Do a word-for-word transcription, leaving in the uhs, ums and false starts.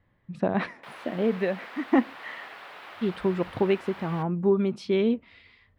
Ça ça aide. J'ai toujours trouvé que c'était un beau métier.